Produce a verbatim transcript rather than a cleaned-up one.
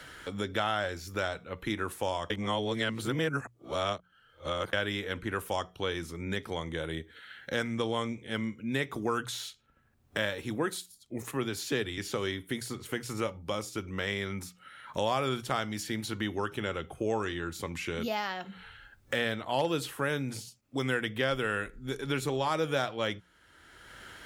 the guys that uh, Peter Falk, uh, uh, Getty and Peter Falk plays Nick Longetti, and the Long and Nick works. At, he works for the city, so he fixes fixes up busted mains. A lot of the time, he seems to be working at a quarry or some shit. Yeah, and all his friends, when they're together, th- there's a lot of that like.